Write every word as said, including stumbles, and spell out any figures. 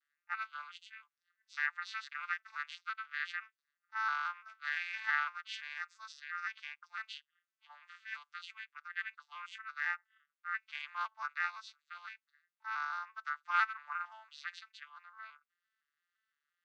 Out of those two, San Francisco, they clinched the division. Um, they have a chance. Let's see if they can't clinch home field this week, but they're getting closer to that. They're a game up on Dallas and Philly. Um, but they're five and one at home, six and two on the road.